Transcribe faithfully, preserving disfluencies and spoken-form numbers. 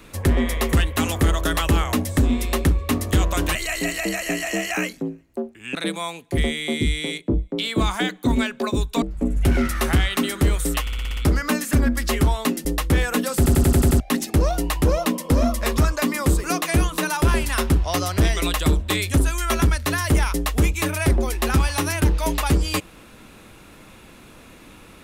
Cuenta lo pero que me ha dado. Yo estoy. ¡Ay, ay, ay, ay, ay, ay, ay! Rimonky. Y bajé con el productor. Hey, New Music. A mí me dicen el pichibón, pero yo soy pichibón. El duende music. Bloque once la vaina. O'Donnell. Dímelo, Jody. Yo soy Vive la Metralla. Wiki Record, la verdadera compañía.